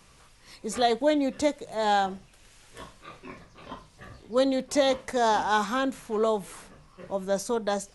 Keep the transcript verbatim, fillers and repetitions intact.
It's like when you take um, when you take uh, a handful of of the sawdust